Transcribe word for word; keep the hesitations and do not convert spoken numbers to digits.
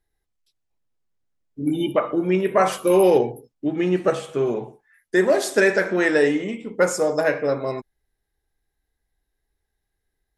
O mini, pa- o mini pastor, o mini pastor. Teve umas treta com ele aí que o pessoal tá reclamando.